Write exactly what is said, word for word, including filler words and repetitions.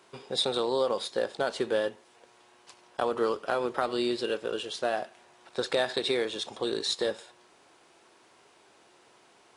This one's a little stiff, not too bad. I would re I would probably use it if it was just that. But this gasket here is just completely stiff.